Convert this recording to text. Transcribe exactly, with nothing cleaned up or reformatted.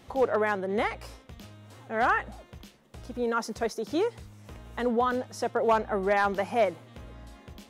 cord around the neck, all right? Keeping you nice and toasty here, and one separate one around the head.